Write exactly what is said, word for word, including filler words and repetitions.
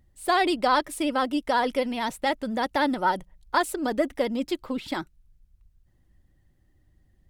साढ़ी गाह्क सेवा गी काल करने आस्तै तुं'दा धन्नवाद। अस मदद करने च खुश आं।